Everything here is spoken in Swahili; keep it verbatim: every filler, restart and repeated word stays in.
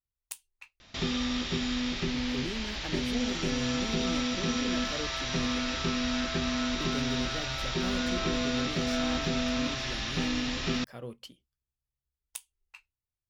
Mkulima amevuna nyanya mbili nyekundu na karoti moja. Utengenezaji chapati unategemea sana matumizi ya nyanya na karoti.